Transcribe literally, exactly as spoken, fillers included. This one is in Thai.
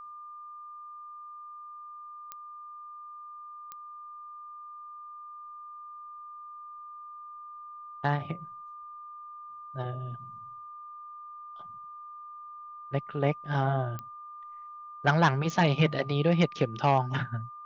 ใช่เออเล็กๆอ่าหลังๆมีใส่เห็ดอันนี้ด้วยเห็ดเข็มทอง